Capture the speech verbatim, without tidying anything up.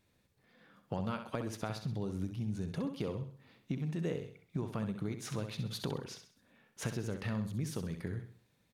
While not quite as fashionable as the Ginza in Tokyo, even today you will find a great selection of stores, such as our town's miso maker,